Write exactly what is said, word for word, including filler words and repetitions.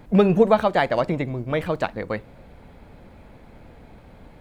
มึงพูดว่าเข้าใจแต่ว่าจริงๆมึงไม่เข้าใจเลยเว้ย